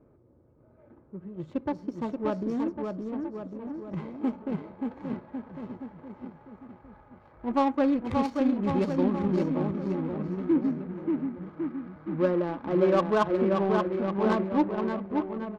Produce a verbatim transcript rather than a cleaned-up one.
Je sais pas si ça se voit bien, ça se voit bien, ça se voit bien. On va envoyer Christine lui dire bonjour, bonjour. Voilà, allez, au revoir, allez, au revoir, on a beaucoup, on a beaucoup, on a